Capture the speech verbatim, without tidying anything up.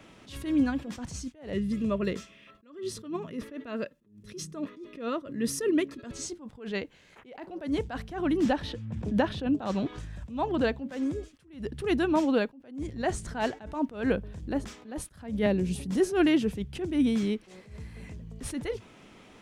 féminins qui ont participé à la vie de Morlaix. L'enregistrement est fait par Tristan Icor, le seul mec qui participe au projet, et accompagné par Caroline Darch- Darchon, pardon, membre de la compagnie, tous les, deux, tous les deux membres de la compagnie L'Astral à Paimpol. L'Ast- L'Astragal, je suis désolée, je fais que bégayer. C'était